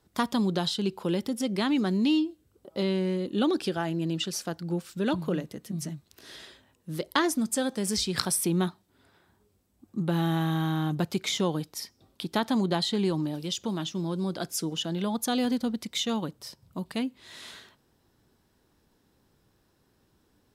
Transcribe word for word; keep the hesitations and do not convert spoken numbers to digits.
תת המודע שלי קולט את זה, גם אם אני אה, לא מכירה עניינים של שפת גוף, ולא mm-hmm. קולטת את זה. ואז נוצרת איזושהי חסימה בתקשורת. כי תת המודע שלי אומר, יש פה משהו מאוד מאוד עצור, שאני לא רוצה להיות איתו בתקשורת, אוקיי?